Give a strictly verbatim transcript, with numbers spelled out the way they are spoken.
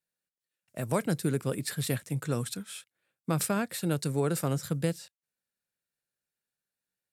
Er wordt natuurlijk wel iets gezegd in kloosters, maar vaak zijn dat de woorden van het gebed.